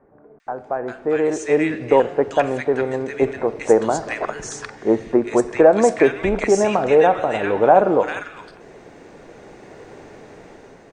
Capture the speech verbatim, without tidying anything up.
Al parecer él, él perfectamente vienen estos temas, este, y pues créanme que sí tiene madera para lograrlo.